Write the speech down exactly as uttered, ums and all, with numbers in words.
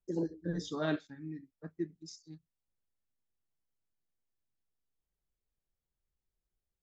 ده السؤال فاهمني، بكتب اس